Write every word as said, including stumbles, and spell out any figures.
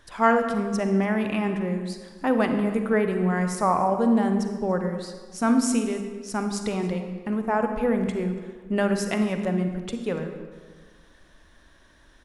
Harlequins and Merry Andrews, I went near the grating where I saw all the nuns and boarders, some seated, some standing, and without appearing to notice any of them in particular.